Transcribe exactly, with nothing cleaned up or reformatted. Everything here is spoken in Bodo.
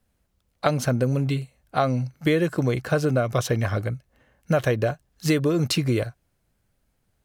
आं सानदोंमोन दि आं बे रोखोमै खाजोना बासायनो हागोन, नाथाय दा जेबो ओंथि गैया।